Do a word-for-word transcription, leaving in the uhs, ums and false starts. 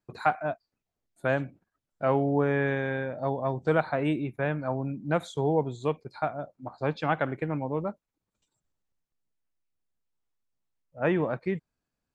وتحقق، فاهم؟ او او او طلع حقيقي، فاهم؟ او نفسه هو بالظبط اتحقق. ما حصلتش معاك قبل كده الموضوع ده؟ ايوه اكيد.